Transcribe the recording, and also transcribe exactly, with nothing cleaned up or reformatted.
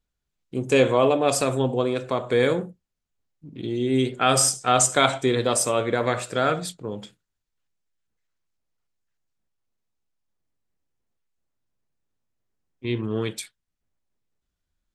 Intervalo, amassava uma bolinha de papel e as, as carteiras da sala viravam as traves, pronto. E muito.